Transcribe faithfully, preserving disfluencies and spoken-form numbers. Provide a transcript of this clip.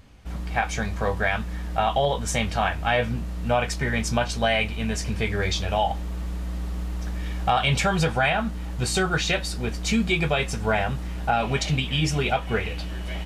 capturing program uh, all at the same time. I have not experienced much lag in this configuration at all. Uh, in terms of RAM, the server ships with two gigabytes of RAM, uh, which can be easily upgraded.